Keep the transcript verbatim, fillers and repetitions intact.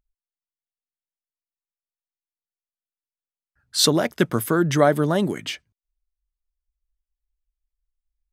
Select the preferred driver language.